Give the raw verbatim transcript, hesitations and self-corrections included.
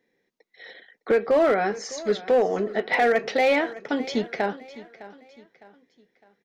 Gregoras was born at Heraclea Pontica.